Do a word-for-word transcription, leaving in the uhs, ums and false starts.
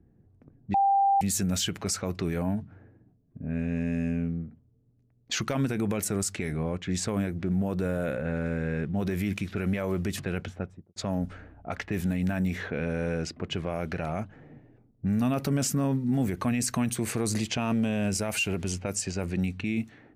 Biednicy nas szybko schautują. Yy, szukamy tego Balcerowskiego, czyli są jakby młode, e, młode wilki, które miały być w tej reprezentacji, są aktywne i na nich e, spoczywa gra. No natomiast, no mówię, koniec końców rozliczamy zawsze reprezentację za wyniki.